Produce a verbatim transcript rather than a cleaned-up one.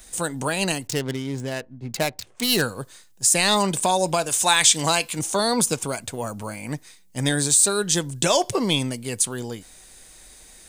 different brain activities that detect fear. The sound followed by the flashing light confirms the threat to our brain, and there's a surge of dopamine that gets released.